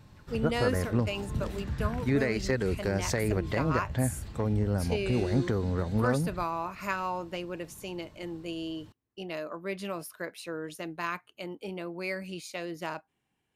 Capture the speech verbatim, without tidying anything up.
We rất là đẹp luôn. Dưới đây sẽ được xây và tráng gạch ha, coi như là một cái quảng trường rộng lớn. First of all, how they would have seen it in the, you know, original scriptures and back in, you know, where he shows up